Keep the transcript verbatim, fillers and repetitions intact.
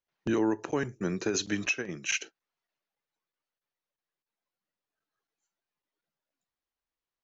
Your appointment has been changed.